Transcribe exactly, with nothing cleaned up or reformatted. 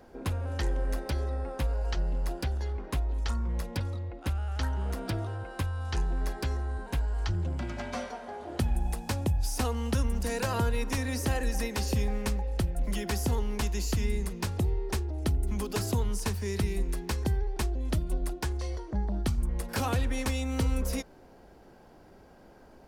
Sandım teranedir serzenişin gibi son gidişin, bu da son seferin. Kalbimin